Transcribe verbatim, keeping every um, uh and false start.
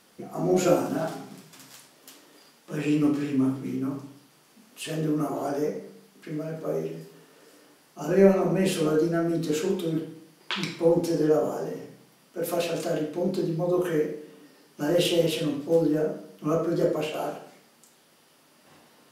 A Mosana, paesino prima qui, no? Essendo una valle, prima del paese, avevano messo la dinamite sotto il, il ponte della valle per far saltare il ponte di modo che la S S non, podía, non la poteva passare.